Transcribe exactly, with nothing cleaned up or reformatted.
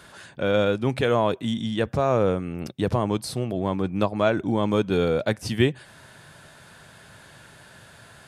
Euh, donc alors, il n'y a pas, euh, il y a pas un mode sombre ou un mode normal ou un mode euh, activé.